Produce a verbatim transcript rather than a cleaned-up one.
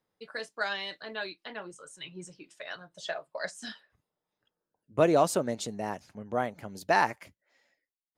Chris Bryant. I know, I know he's listening. He's a huge fan of the show, of course. But he also mentioned that when Bryant comes back,